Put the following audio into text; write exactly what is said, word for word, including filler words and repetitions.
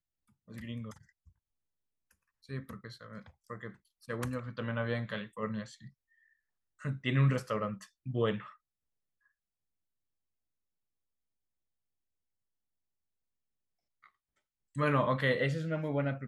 los gringos. Sí, porque, sabe- porque según yo que también había en California, sí. Tiene un restaurante bueno. Bueno, ok, esa es una muy buena